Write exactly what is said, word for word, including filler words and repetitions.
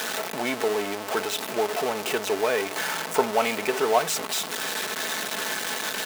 we believe we're just we're pulling kids away from wanting to get their license.